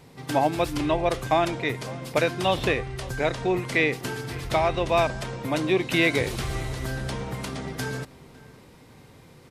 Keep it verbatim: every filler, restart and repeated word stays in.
मोहम्मद मुनव्वर खान के प्रयत्नों से घरकुल के कारोबार मंजूर किए गए।